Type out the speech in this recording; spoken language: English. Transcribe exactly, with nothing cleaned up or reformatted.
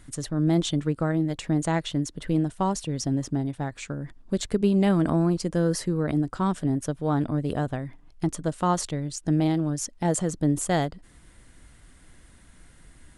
were mentioned regarding the transactions between the Fosters and this manufacturer, which could be known only to those who were in the confidence of one or the other, and to the Fosters the man was, as has been said,